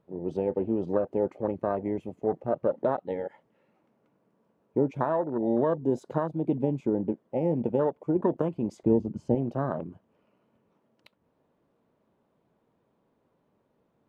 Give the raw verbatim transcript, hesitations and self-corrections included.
was there, but he was left there twenty-five years before Putt-Putt got there. Your child will love this cosmic adventure and, de and develop critical thinking skills at the same time.